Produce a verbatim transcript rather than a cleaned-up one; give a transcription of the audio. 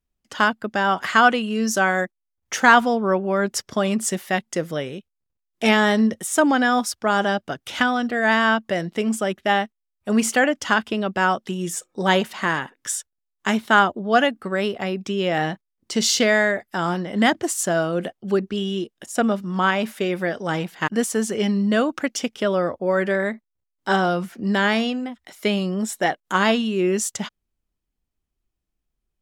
talk about how to use our travel rewards points effectively. And someone else brought up a calendar app and things like that. And we started talking about these life hacks. I thought, what a great idea to share on an episode would be some of my favorite life hacks. This is in no particular order of nine things that I use to